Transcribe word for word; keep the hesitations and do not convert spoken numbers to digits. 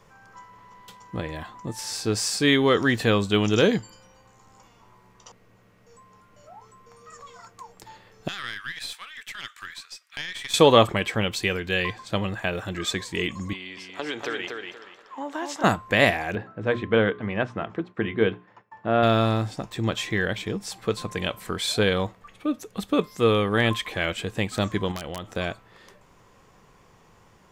But yeah, let's just see what retail's doing today. Alright, Reese, what are your turnip prices? I actually sold off my turnips the other day. Someone had one hundred sixty-eight B's. one hundred thirty. Well, that's not bad. That's actually better. I mean, that's not, it's pretty good. Uh, it's not too much here. Actually, let's put something up for sale. Let's put, let's put up the ranch couch. I think some people might want that.